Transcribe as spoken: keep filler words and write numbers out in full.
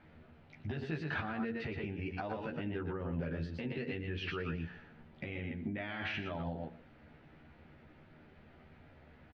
This is kind of taking the elephant in the room that is into industry and national